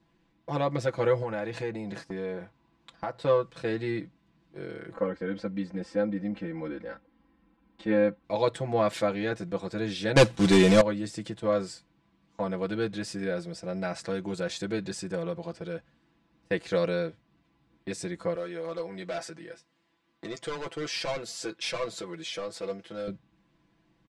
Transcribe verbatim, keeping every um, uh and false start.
حالا مثلا کارهای هنری خیلی این ریختیه، حتی خیلی کاراکترهای مثلا بیزنسی هم دیدیم که این مدلی هن که آقا تو موفقیتت به خاطر ژنت بوده، یعنی آقا یه چیزی که تو از خانواده بهت رسیده، از مثلا نسل‌های گذشته بهت رسیده، حالا به خاطر تکرار یه سری کارها یا حالا اون یه بحث دیگه است. یعنی تو آقا تو شانس شانس آوردی. شانس حالا میتونه